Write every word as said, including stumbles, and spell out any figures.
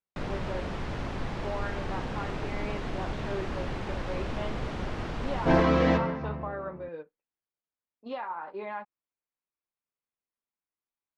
was like born in that time period, so that shows the generation. Yeah, you're not so far removed. Yeah, you're not